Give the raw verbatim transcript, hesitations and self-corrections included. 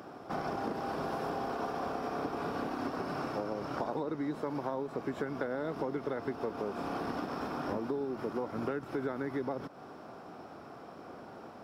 और पावर भी somehow sufficient है for the traffic purpose. Although मतलब हंड्रेड पे जाने के बाद